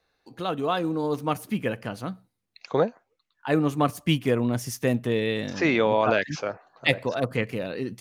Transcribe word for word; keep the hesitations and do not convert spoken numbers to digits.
Claudio, hai uno smart speaker a casa? Come? Hai uno smart speaker, un assistente Sì, ho Alexa. Alexa. Ecco, okay, okay.